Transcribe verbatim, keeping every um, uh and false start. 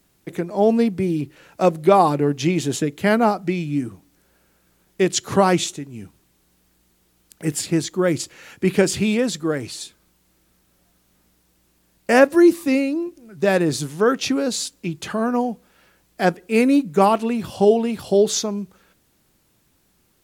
It can only be of God or Jesus. It cannot be you. It's Christ in you. It's His grace. Because He is grace. Everything that is virtuous, eternal, of any godly, holy, wholesome